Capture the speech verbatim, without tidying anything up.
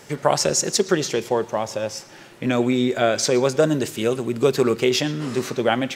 Process, it's a pretty straightforward process. You know, we, uh, so it was done in the field. We'd go to a location, do photogrammetry,